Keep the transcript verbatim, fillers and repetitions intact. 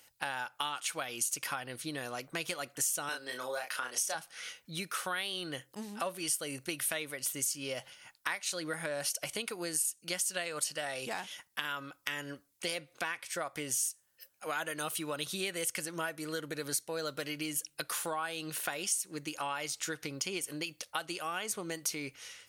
uh, archways to kind of, you know, like make it like the sun and all that kind of stuff. Ukraine, mm-hmm. obviously the big favourites this year, actually rehearsed, I think it was yesterday or today, yeah. um, and their backdrop is, well, I don't know if you want to hear this because it might be a little bit of a spoiler, but it is a crying face with the eyes dripping tears. And the uh, the eyes were meant to